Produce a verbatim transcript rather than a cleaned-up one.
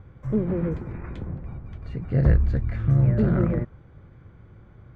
to get it to calm down.